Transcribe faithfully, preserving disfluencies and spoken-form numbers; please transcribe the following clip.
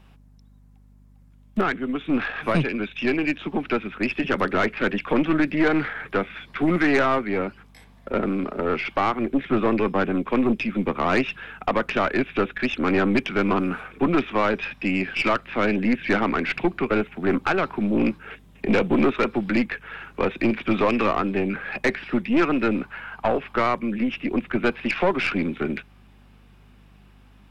Nein, wir müssen weiter investieren in die Zukunft, das ist richtig, aber gleichzeitig konsolidieren. Das tun wir ja. Wir ähm, äh, sparen insbesondere bei dem konsumtiven Bereich. Aber klar ist, das kriegt man ja mit, wenn man bundesweit die Schlagzeilen liest. Wir haben ein strukturelles Problem aller Kommunen in der Bundesrepublik, was insbesondere an den explodierenden Aufgaben liegt, die uns gesetzlich vorgeschrieben sind.